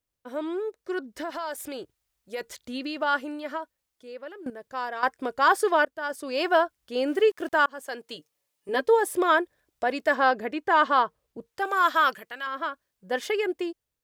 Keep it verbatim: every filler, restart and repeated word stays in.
अहं क्रुद्धः अस्मि यत् टी.वी.वाहिन्यः केवलं नकारात्मकासु वार्तासु एव केन्द्रीकृताः सन्ति, न तु अस्मान् परितः घटिताः उत्तमाः घटनाः दर्शयन्ति।